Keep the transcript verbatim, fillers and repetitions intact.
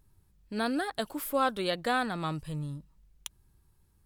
Nana Akufo-Addo yɛ Ghana mampanyin.